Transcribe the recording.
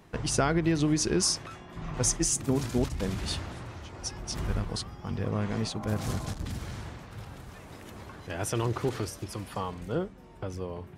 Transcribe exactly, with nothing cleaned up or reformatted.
Ich sage dir, so wie es ist, das ist not notwendig. Scheiße, jetzt sind wir da rausgefahren, der war gar nicht so bad. Ja, ist ja noch ein Kurfürsten zum Farmen, ne? Also...